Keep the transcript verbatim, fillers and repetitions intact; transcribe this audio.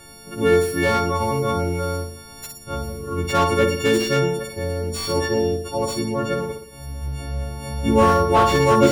Top of education, social, policy, order. You are watching